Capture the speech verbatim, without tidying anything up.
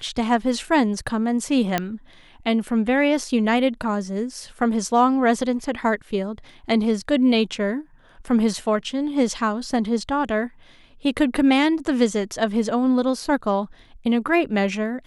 much to have his friends come and see him, and from various united causes, from his long residence at Hartfield, and his good nature, from his fortune, his house, and his daughter, he could command the visits of his own little circle, in a great measure,